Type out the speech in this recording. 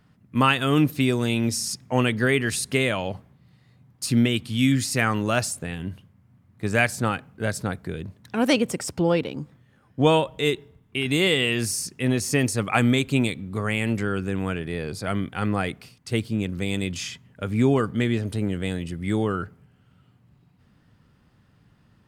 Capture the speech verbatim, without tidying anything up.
my own feelings on a greater scale to make you sound less than, because that's not that's not good. I don't think it's exploiting. Well, it it is in a sense of I'm making it grander than what it is. I'm I'm like taking advantage of your maybe I'm taking advantage of your